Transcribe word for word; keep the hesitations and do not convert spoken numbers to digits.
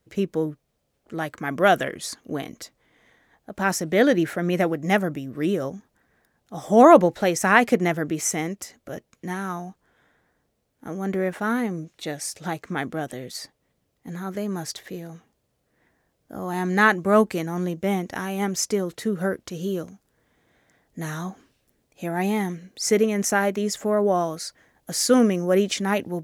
people like my brothers went. A possibility for me that would never be real. A horrible place I could never be sent, but now I wonder if I'm just like my brothers, and how they must feel. Though I am not broken, only bent, I am still too hurt to heal. Now, here I am, sitting inside these four walls, assuming what each night will